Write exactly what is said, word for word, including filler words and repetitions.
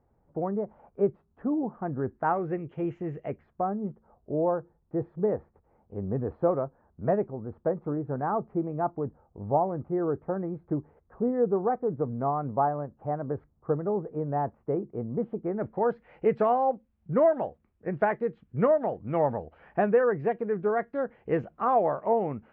California, it's two hundred thousand cases expunged or dismissed. In Minnesota, medical dispensaries are now teaming up with volunteer attorneys to clear the records of nonviolent cannabis criminals in that state. In Michigan, of course, it's all normal. In fact, it's normal, normal. And their executive director is our own